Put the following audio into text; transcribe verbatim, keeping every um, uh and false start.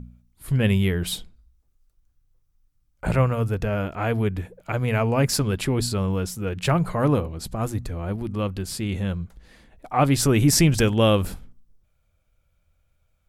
for many years. I don't know that uh, I would. I mean, I like some of the choices on the list. The Giancarlo Esposito, I would love to see him. Obviously, he seems to love